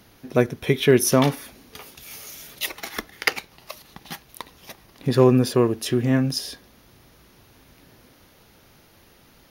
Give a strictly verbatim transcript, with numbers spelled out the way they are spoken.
like the picture itself. He's holding the sword with two hands.